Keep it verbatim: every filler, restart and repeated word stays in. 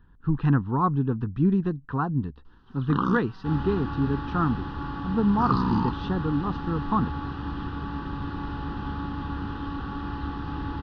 Who can have robbed it of the beauty that gladdened it, of the grace and gaiety that charmed it, of the modesty that shed a lustre upon it?